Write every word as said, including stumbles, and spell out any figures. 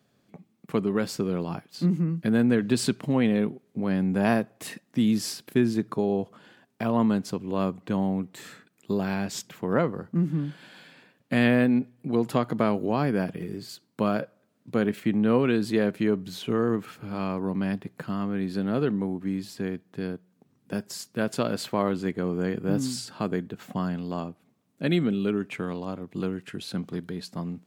for the rest of their lives. Mm-hmm. And then they're disappointed when that these physical elements of love don't last forever. Mm-hmm. And we'll talk about why that is. But but if you notice, yeah, if you observe uh, romantic comedies and other movies, that uh, that's that's as far as they go. They that's mm. how they define love. And even literature, a lot of literature is simply based on